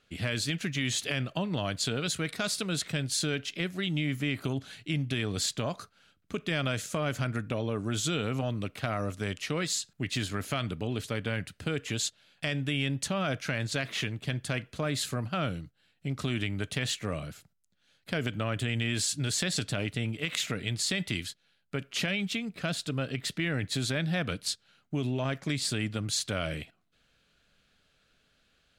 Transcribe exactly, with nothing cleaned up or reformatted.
has introduced an online service where customers can search every new vehicle in dealer stock, put down a five hundred dollars reserve on the car of their choice, which is refundable if they don't purchase, and the entire transaction can take place from home, including the test drive. COVID nineteen is necessitating extra incentives, but changing customer experiences and habits will likely see them stay.